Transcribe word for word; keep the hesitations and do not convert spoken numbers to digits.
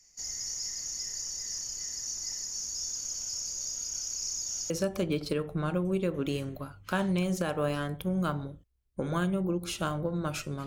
Omukazi ategyekire kumara obwire buraingwa kandi n'enzarwa ya ntungamu omwanya ogurikushangwa omu mashoma